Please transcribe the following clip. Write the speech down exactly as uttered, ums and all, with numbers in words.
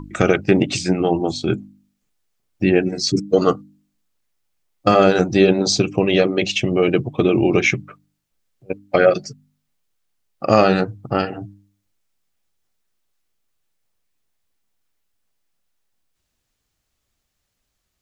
Karakterin ikizinin olması. Diğerinin sırf onu. Aynen, diğerinin sırf onu yenmek için böyle bu kadar uğraşıp hayatı. Aynen, aynen.